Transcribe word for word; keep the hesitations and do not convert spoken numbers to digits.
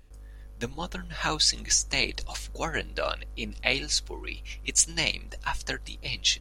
The modern housing estate of Quarrendon in Aylesbury is named after the ancient